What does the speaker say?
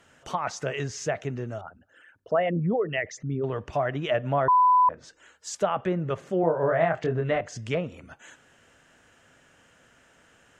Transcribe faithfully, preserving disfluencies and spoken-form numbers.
Pasta is second to none. Plan your next meal or party at Martinez. Stop in before or after the next game.